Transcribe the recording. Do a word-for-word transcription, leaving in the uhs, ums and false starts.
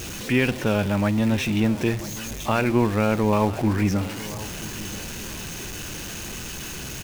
Despierta a la mañana siguiente, algo raro ha ocurrido.